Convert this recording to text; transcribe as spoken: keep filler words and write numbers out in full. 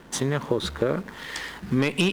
Սին է խոսքը